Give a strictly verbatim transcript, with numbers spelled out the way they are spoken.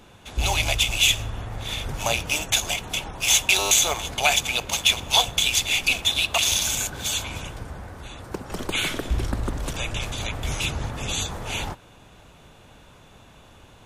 No imagination. My intellect is ill-served blasting a bunch of monkeys into the earth.